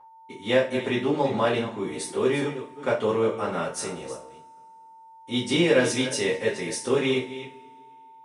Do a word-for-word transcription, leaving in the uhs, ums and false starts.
Я и придумал маленькую историю, которую она оценила. Идея развития этой истории